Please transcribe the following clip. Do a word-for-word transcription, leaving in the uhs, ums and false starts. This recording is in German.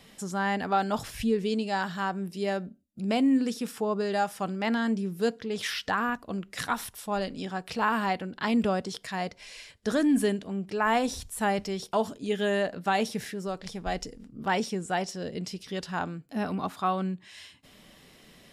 zu sein, aber noch viel weniger haben wir männliche Vorbilder von Männern, die wirklich stark und kraftvoll in ihrer Klarheit und Eindeutigkeit drin sind und gleichzeitig auch ihre weiche, fürsorgliche, weiche Seite integriert haben, äh, um auf Frauen